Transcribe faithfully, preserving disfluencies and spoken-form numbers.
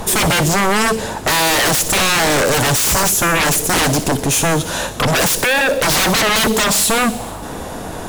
Est-ce que raciste ou est-ce qu'il a dit quelque chose? Est-ce que j'avais l'intention